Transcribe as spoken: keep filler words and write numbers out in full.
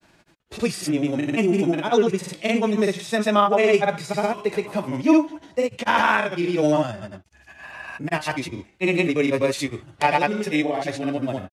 Please send me woman, any woman. I will listen to any woman that you send my way because I think they come from you. They gotta be the one. Not you, anybody but you. I love to be watching one on one.